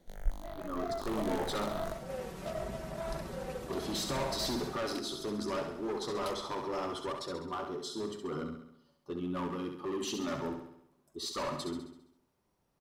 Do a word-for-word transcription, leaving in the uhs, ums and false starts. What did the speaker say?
you know, it's clean water. But if you start to see the presence of things like the water louse, hog louse, white-tailed maggot, sludge worm, then you know the pollution level is starting to